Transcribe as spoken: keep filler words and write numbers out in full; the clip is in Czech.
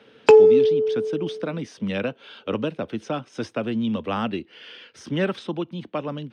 pověří předsedu strany Směr Roberta Fica sestavením vlády. Směr v sobotních parlamentních